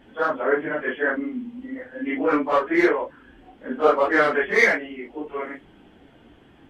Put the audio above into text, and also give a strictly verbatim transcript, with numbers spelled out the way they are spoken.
a veces no te llegan ni, ni ningún partido, en todo el partido no te llegan y justo en